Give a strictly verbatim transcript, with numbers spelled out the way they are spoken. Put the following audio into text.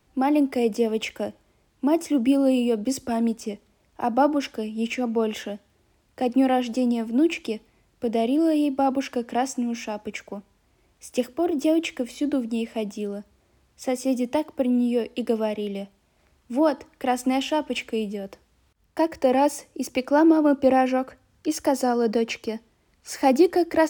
Маленькая девочка. Мать любила ее без памяти, а бабушка еще больше. Ко дню рождения внучки подарила ей бабушка красную шапочку. С тех пор девочка всюду в ней ходила. Соседи так про нее и говорили: «Вот, красная шапочка идет». Как-то раз испекла мама пирожок и сказала дочке: «Сходи-ка к красной